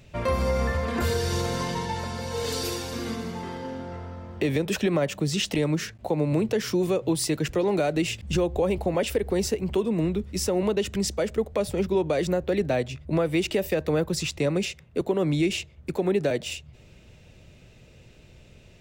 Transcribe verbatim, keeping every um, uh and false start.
Eventos climáticos extremos, como muita chuva ou secas prolongadas, já ocorrem com mais frequência em todo o mundo e são uma das principais preocupações globais na atualidade, uma vez que afetam ecossistemas, economias e comunidades.